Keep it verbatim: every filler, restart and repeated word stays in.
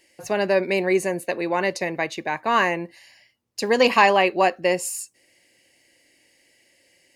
That's one of the main reasons that we wanted to invite you back on, to really highlight what this